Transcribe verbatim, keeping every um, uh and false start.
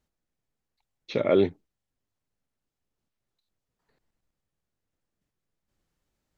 Chale.